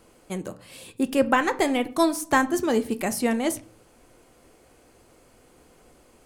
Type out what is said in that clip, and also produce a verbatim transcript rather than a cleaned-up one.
y que van a tener constantes modificaciones